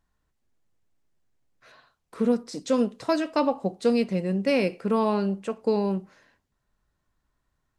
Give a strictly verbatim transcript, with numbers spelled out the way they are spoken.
그렇지. 좀 터질까 봐 걱정이 되는데, 그런 조금